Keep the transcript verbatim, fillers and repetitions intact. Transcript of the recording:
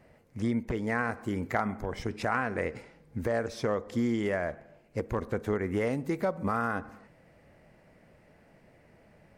gli impegnati in campo sociale, verso chi è portatore di handicap, ma